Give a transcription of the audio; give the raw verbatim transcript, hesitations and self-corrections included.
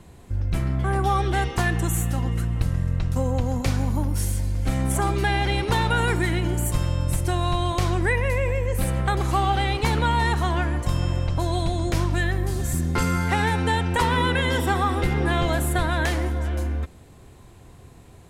I want the time to stop, pause. So many memories, stories I'm holding in my heart, always. And the time is on our side.